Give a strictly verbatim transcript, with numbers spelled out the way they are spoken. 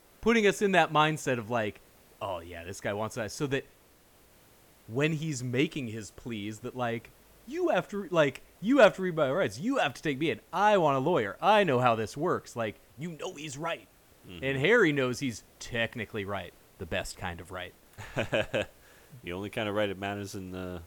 putting us in that mindset of like, oh yeah, this guy wants that, so that when he's making his pleas that like, you have to like, you have to read my rights, you have to take me in, I want a lawyer, I know how this works, like, you know he's right. Mm-hmm. And Harry knows he's technically right, the best kind of right. The only kind of right it matters in the